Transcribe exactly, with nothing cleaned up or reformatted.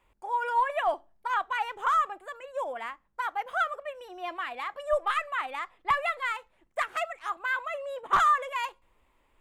กูรู้อยู่ต่อไปพ่อมันก็จะไม่อยู่แล้วต่อไปพ่อมันก็ไปมีเมียใหม่แล้วไปอยู่บ้านใหม่แล้วแล้วยังไงจะให้มันออกมาไม่มีพ่อหรือไง